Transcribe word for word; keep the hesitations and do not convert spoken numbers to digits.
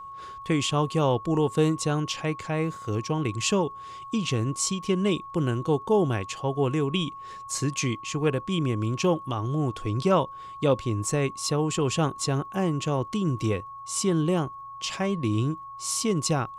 退烧药布洛芬将拆开盒装零售，一人七天内不能够购买超过六粒。此举是为了避免民众盲目囤药，药品在销售上将按照定点、限量、拆零、限价